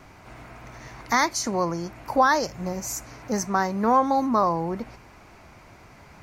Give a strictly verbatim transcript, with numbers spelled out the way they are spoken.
Actually, quietness is my normal mode